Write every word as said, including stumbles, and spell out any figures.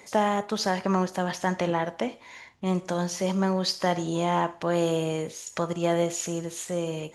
Está, tú sabes que me gusta bastante el arte, entonces me gustaría, pues, podría decirse